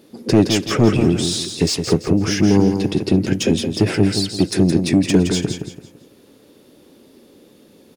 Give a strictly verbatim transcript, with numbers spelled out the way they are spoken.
The its produce is proportional to the temperature difference between the two junctions.